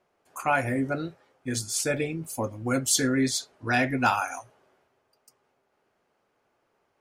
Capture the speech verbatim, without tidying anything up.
Cryhaven is the setting for the web series "Ragged Isle".